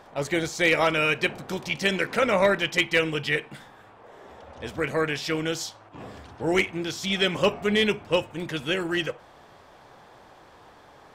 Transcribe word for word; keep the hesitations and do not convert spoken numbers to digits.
I was gonna say, on uh, difficulty ten, they're kinda hard to take down legit. As Bret Hart has shown us. We're waiting to see them huffing and puffing, because they're real.